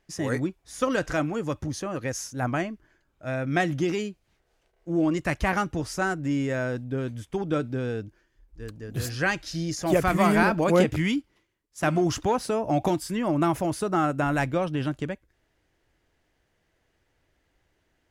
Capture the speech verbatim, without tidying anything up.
Saint-Louis. Oui. Sur le tramway, votre position reste la même, euh, malgré où on est à quarante pour cent des, euh, de, du taux de, de, de, de, de gens qui sont qui favorables, ouais, ouais. qui appuient. Ça ne bouge pas, ça. On continue, on enfonce ça dans, dans la gorge des gens de Québec.